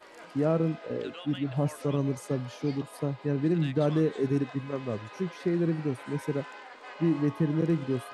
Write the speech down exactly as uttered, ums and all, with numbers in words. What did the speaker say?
Yarın e, bir gün hastalanırsa, bir şey olursa yani benim müdahale edebilmem lazım. Çünkü şeyleri biliyorsun. Mesela bir veterinere gidiyorsun.